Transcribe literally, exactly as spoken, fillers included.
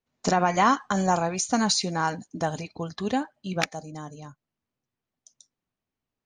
Treballà en la Revista Nacional d'Agricultura i Veterinària.